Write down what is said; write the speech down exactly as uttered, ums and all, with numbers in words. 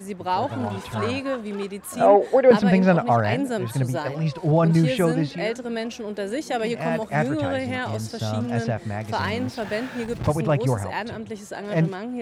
Sie brauchen wie Pflege, wie Medizin, oh, aber eben auch nicht einsam zu sein. Und hier sind ältere Menschen unter sich, aber hier kommen auch Jüngere her aus verschiedenen Vereinen, Verbänden. Hier gibt es ein großes ehrenamtliches Engagement.